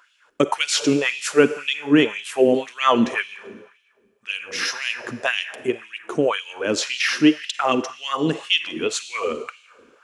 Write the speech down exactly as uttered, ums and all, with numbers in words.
A questioning, threatening ring formed round him, then shrank back in recoil as he shrieked out one hideous word.